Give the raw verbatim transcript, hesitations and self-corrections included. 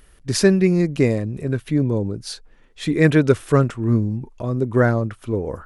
Descending again in a few moments, she entered the front room on the ground floor.